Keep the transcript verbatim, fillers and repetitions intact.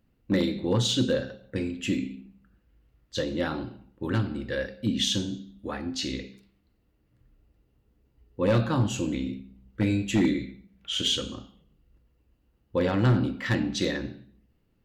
美国式的悲剧，怎样不让你的一生完结？我要告诉你，悲剧是什么。我要让你看见，